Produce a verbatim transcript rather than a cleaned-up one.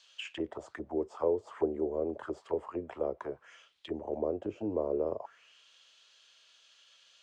steht das Geburtshaus von Johann Christoph Rincklake, dem romantischen Maler.